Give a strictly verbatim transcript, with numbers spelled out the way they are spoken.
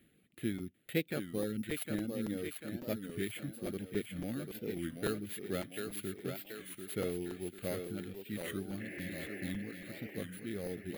to take up our understanding of complexification a little bit more, so we barely scratch the surface. So we'll talk in a future one about framework for complexity. I'll be